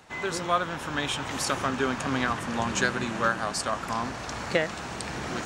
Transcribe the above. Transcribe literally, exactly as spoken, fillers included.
There's a lot of information from stuff I'm doing coming out from longevity warehouse dot com. Okay. With